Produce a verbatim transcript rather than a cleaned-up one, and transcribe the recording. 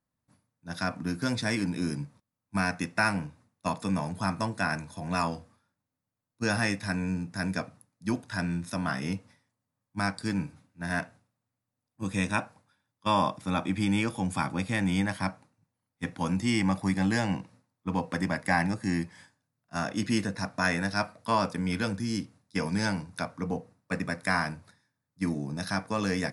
นะครับหรือเครื่องใช้อื่นๆมาติดตั้งตอบสนองความต้องการของเราเพื่อให้ทันทันกับยุคทันสมัยมากขึ้นนะฮะโอเคครับก็สำหรับ อี พี นี้ก็คงฝากไว้แค่นี้นะครับเหตุผลที่มาคุยกันเรื่องระบบปฏิบัติการก็คืออ่า อี พี ถัดไปนะครับก็จะมีเรื่องที่เกี่ยวเนื่องกับระบบปฏิบัติการอยู่นะครับก็เลยอยาก